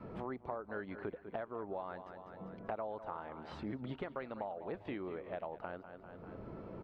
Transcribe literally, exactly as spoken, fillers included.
every partner you could ever want at all times. You, you can't bring them all with you at all times.